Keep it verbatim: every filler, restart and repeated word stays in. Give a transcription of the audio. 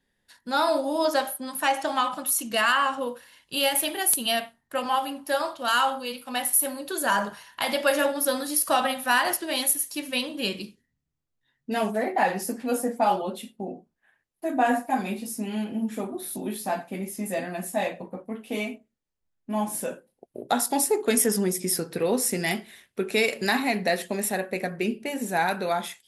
Não usa, não faz tão mal quanto cigarro. E é sempre assim, é, promovem tanto algo e ele começa a ser muito usado. Aí depois de alguns anos descobrem várias doenças que vêm dele. Não, verdade. Isso que você falou, tipo, foi basicamente assim um, um jogo sujo, sabe, que eles fizeram nessa época, porque nossa, as consequências ruins que isso trouxe, né? Porque na realidade começaram a pegar bem pesado, eu acho